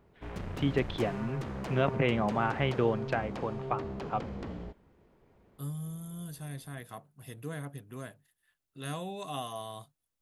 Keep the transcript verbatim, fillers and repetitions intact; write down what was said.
ที่จะเขียนเนื้อเพลงออกมาให้โดนใจคนฟังครับเออใช่ใช่ครับเห็นด้วยครับเห็นด้วยแล้วเอ่อ